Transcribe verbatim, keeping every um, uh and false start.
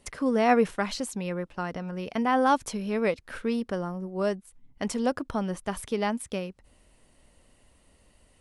"Cool air refreshes me," replied Emily, "and I love to hear it creep along the woods and to look upon this dusky landscape."